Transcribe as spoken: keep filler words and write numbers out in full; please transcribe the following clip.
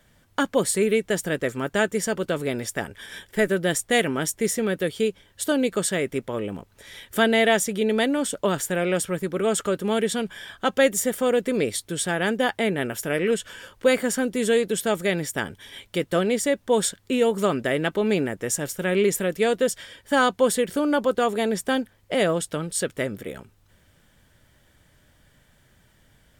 αποσύρει τα στρατεύματά της από το Αφγανιστάν, θέτοντας τέρμα στη συμμετοχή στον εικοσαετή πόλεμο. Φανερά συγκινημένος, ο Αυστραλός Πρωθυπουργός Σκοτ Μόρισον απέτησε φόρο τιμής στους σαράντα ένα Αυστραλούς που έχασαν τη ζωή τους στο Αφγανιστάν και τόνισε πως οι ογδόντα εναπομείνατες Αυστραλοί στρατιώτες θα αποσυρθούν από το Αφγανιστάν έως τον Σεπτέμβριο.